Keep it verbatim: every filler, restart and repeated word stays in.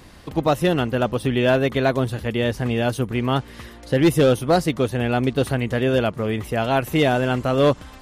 Ocupación ante la posibilidad de que la Consejería de Sanidad suprima servicios básicos en el ámbito sanitario de la provincia. García ha adelantado